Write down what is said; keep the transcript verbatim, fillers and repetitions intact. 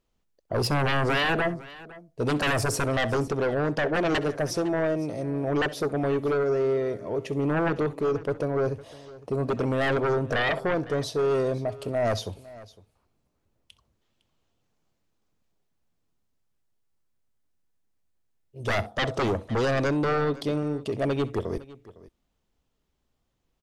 Ahí se nos vamos ahora. Te tengo que hacer unas veinte preguntas. Bueno, las que alcancemos en, en un lapso como yo creo de ocho minutos, que después tengo que, tengo que terminar algo de un trabajo, entonces más que nada eso. Ya, parto yo. Voy anotando quién, quién gana y quién pierde.